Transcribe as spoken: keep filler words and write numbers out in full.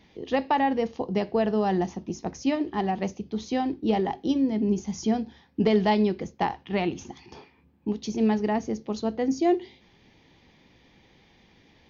reparar de, de acuerdo a la satisfacción, a la restitución y a la indemnización del daño que está realizando. Muchísimas gracias por su atención.